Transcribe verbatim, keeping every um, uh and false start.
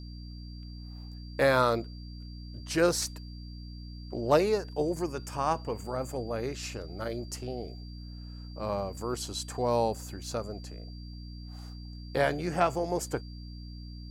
and just lay it over the top of Revelation nineteen, uh, verses twelve through seventeen. And you have almost a